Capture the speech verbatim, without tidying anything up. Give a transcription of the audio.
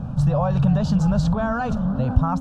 To the oily conditions in this square right, they pass